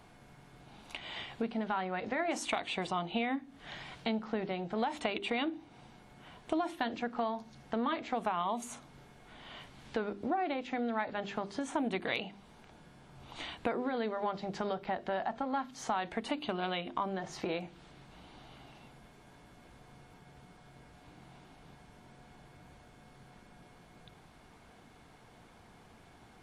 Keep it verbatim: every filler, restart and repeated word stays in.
We can evaluate various structures on here, including the left atrium, the left ventricle, the mitral valves, the right atrium, the right ventricle to some degree. But really we're wanting to look at the, at the left side, particularly on this view.